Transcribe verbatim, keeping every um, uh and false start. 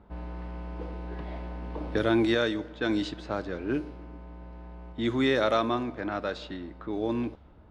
열왕기하 육 장 이십사 절. 이후에 아람 왕 벤하닷이 그 온